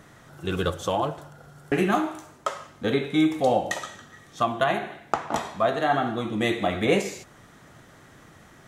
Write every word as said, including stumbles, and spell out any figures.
A little bit of salt. Ready now? Let it keep for some time. By the time I'm going to make my base.